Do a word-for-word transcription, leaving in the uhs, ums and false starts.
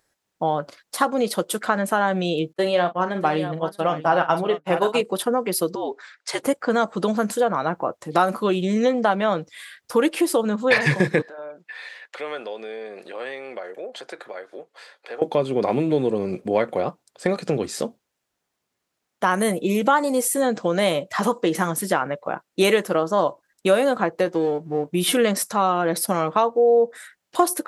어 차분히 저축하는 사람이 일 등이라고 하는 말이 있는 것처럼 나는 아무리 백억이 있고 천억이 있어도 재테크나 부동산 투자는 안 할 것 같아. 나는 그걸 잃는다면 돌이킬 수 없는 후회할 것 같거든. 그러면 너는 여행 말고 재테크 말고 백억 가지고 남은 돈으로는 뭐 할 거야? 생각했던 거 있어? 나는 일반인이 쓰는 돈의 다섯 배 이상은 쓰지 않을 거야. 예를 들어서 여행을 갈 때도 뭐 미슐랭 스타 레스토랑을 가고 퍼스트